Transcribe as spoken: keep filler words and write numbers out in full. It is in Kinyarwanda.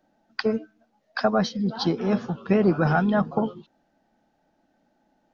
ke k'abashyigikiye f p r bahamya ko